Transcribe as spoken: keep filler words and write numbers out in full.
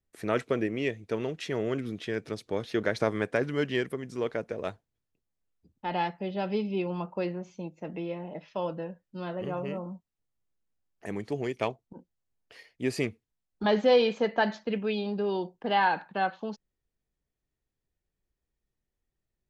final de pandemia, então não tinha ônibus, não tinha transporte, e eu gastava metade do meu dinheiro pra me deslocar até lá. Caraca, eu já vivi uma coisa assim, sabia? É foda, não é legal Uhum. não. É muito ruim e tal. E assim, Mas e aí, você tá distribuindo pra, pra